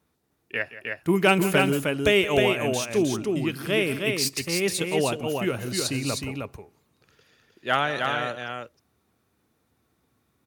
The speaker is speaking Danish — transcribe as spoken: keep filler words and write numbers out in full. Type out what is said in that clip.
Ja, ja. Du er engang faldet, faldet bagover bag en stol, stol i ren ekstase over, at en fyr havde seler på. Jeg er, er